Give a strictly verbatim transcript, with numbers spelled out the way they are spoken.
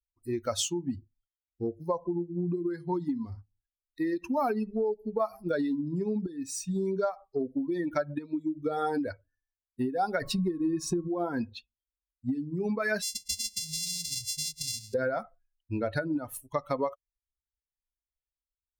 e Kasubi okuva ku luguudo lw'e Hoima etwalibwa okuba nga ye nnyumba esinga okuba enkadde mu Uganda era nga kigereesebwa nti ye nnyumba ya ddala nga tannafuka kabaka